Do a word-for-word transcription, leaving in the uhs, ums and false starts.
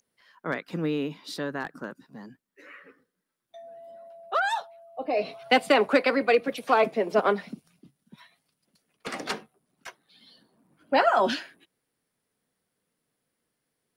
All right, can we show that clip, Ben? Oh! Okay, that's them. Quick, everybody put your flag pins on. Well.